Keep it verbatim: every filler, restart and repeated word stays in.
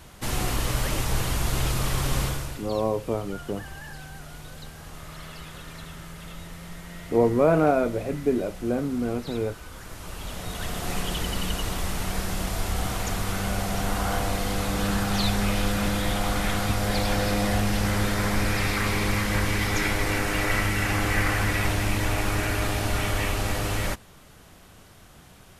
اه فاهمك فاهم. والله انا بحب الافلام مثلا.